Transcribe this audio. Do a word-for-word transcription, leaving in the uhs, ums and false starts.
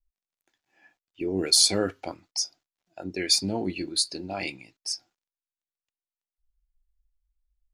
You're a serpent, and there's no use denying it.